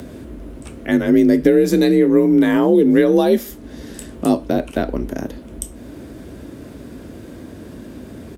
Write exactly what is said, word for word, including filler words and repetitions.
And I mean, like, there isn't any room now in real life. Oh, that, that went bad.